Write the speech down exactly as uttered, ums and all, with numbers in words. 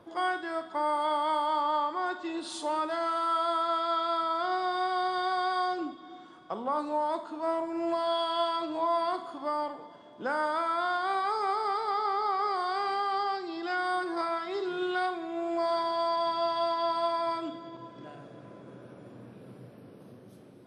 قد قامت الصلاة الله أكبر الله أكبر لا إله إلا الله